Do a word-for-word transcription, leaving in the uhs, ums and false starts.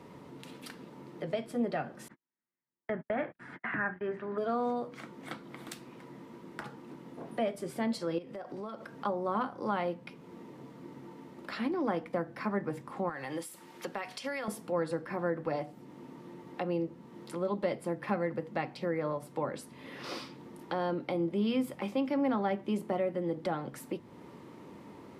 The bits and the dunks. The bits have these little bits, essentially, that look a lot like, kind of like they're covered with corn, and this, the bacterial spores are covered with, I mean, the little bits are covered with bacterial spores. Um, and these, I think I'm going to like these better than the dunks.